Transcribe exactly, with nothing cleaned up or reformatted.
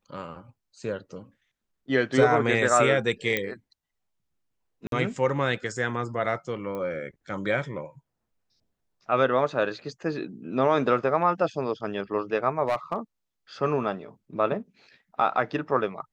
Ah, cierto. O Y el tuyo sea, me porque es decías legal. de que Eh, no hay ujú. forma de que sea más barato lo de cambiarlo. A ver, vamos a ver, es que este es- normalmente los de gama alta son dos años, los de gama baja son un año, ¿vale? A- aquí el problema.